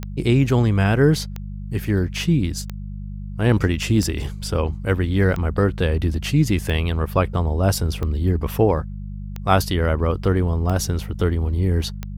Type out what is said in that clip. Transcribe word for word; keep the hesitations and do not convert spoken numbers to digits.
Age only matters if you're cheese. I am pretty cheesy, so every year at my birthday I do the cheesy thing and reflect on the lessons from the year before. Last year I wrote thirty-one lessons for thirty-one years.